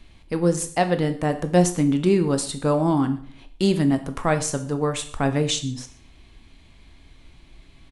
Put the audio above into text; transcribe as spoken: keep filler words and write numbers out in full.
It was evident that the best thing to do was to go on, even at the price of the worst privations.